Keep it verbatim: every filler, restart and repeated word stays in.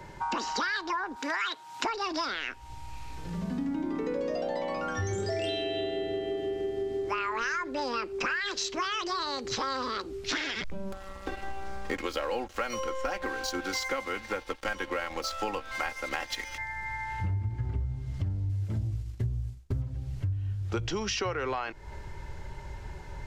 Passado por Canadá. Well, I'll be a postman. It was our old friend Pythagoras who discovered that the pentagram was full of mathemagic. The two shorter lines